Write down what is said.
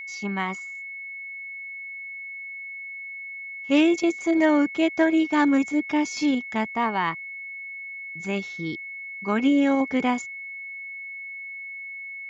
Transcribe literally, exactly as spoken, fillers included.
します。平日の受け取りが難しい方は、ぜひご利用ください。